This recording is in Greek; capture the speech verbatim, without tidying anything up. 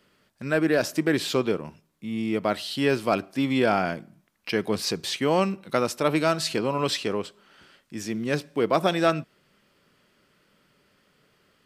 να επηρεαστεί περισσότερο. Οι επαρχίες Βαλτίβια και Κονσεψιόν καταστράφηκαν σχεδόν ολοσχερός. Οι ζημιές που επάθαν ήταν